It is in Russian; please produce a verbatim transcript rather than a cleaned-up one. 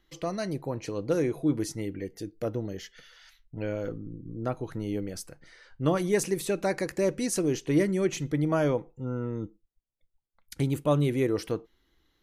что она не кончила, да и хуй бы с ней, блядь, подумаешь, э, на кухне ее место. Но если все так, как ты описываешь, то я не очень понимаю м- и не вполне верю, что